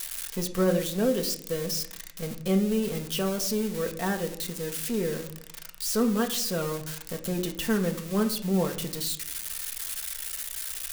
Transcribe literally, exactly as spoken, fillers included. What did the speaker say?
His brothers noticed this, and envy and jealousy were added to their fear, so much so that they determined once more to destroy